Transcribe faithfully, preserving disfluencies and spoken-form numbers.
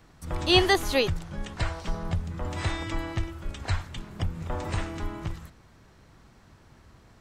In the street.